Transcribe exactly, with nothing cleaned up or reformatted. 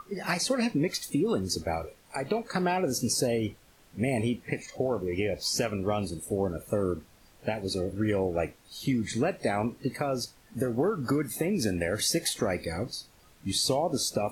I sort of have mixed feelings about it. I don't come out of this and say, man, he pitched horribly. He had seven runs and four and a third. That was a real, like, huge letdown because there were good things in there, six strikeouts. You saw the stuff